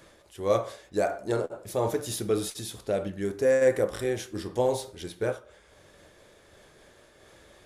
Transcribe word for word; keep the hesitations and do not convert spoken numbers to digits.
Tu vois, il y a, il y en a- enfin, en fait, il se base aussi sur ta bibliothèque. Après, je, je pense, j'espère.